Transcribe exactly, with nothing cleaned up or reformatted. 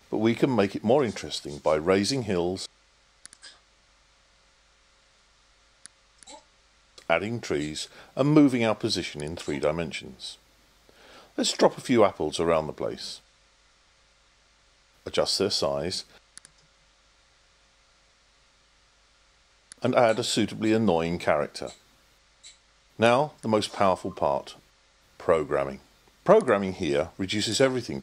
But we can make it more interesting by raising hills, adding trees, and moving our position in three dimensions. Let's drop a few apples around the place. Adjust their size, and add a suitably annoying character. Now, the most powerful part, programming. Programming here reduces everything